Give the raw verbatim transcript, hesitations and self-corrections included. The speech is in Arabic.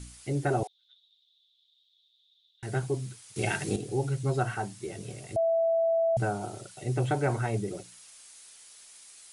انت لو هتاخد يعني وجهة نظر حد، يعني انت انت مشجع محايد دلوقتي،